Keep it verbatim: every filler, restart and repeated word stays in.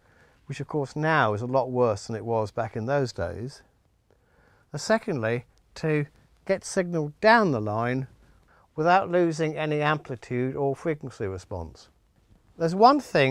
which of course now is a lot worse than it was back in those days. And secondly, to get signal down the line without losing any amplitude or frequency response. There's one thing